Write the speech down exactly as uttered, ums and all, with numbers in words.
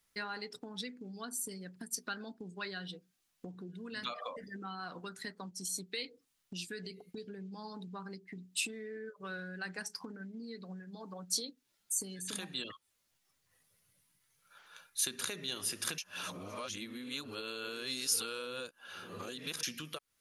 Et à l'étranger, pour moi, c'est principalement pour voyager. Donc, d'où l'intérêt de ma retraite anticipée. Je veux découvrir le monde, voir les cultures, euh, la gastronomie dans le monde entier. C'est, c'est très bien. C'est très bien, c'est très. Je suis tout à